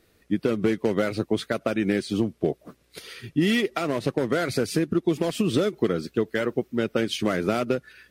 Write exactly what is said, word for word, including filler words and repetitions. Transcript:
e também conversa com os catarinenses um pouco. E a nossa conversa é sempre com os nossos âncoras, que eu quero cumprimentar, antes de mais nada,